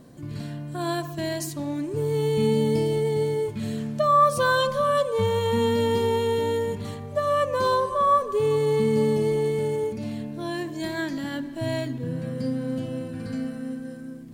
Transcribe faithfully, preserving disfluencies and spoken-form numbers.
a fait son nid dans un grenier de Normandie. Reviens la belle.